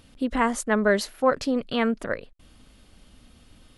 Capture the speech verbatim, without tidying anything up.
He passed numbers fourteen and three.